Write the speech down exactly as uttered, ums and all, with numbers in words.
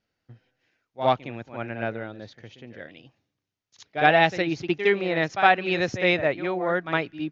walking with one another on this Christian journey. God, I ask that you speak through me and in spite of me this day, that your word might be